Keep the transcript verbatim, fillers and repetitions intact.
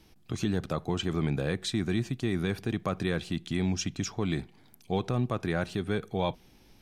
Το χίλια επτακόσια εβδομήντα έξι ιδρύθηκε η δεύτερη πατριαρχική μουσική σχολή, όταν πατριάρχευε ο